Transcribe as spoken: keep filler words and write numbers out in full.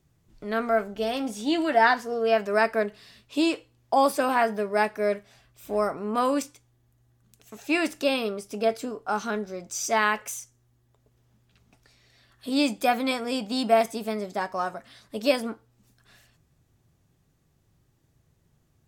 number of games, he would absolutely have the record. He also has the record for most, for fewest games to get to one hundred sacks. He is definitely the best defensive tackle ever. Like, he has